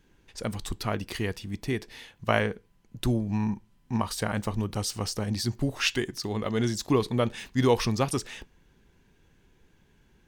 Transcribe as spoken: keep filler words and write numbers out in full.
ist einfach total die Kreativität, weil du machst ja einfach nur das, was da in diesem Buch steht, so, und am Ende sieht es cool aus. Und dann, wie du auch schon sagtest,